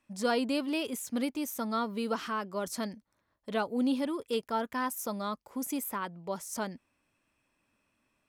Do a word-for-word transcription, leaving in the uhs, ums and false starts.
जयदेवले स्मृतिसँग विवाह गर्छन् र उनीहरू एकअर्कासँग खुसीसाथ बस्छन्।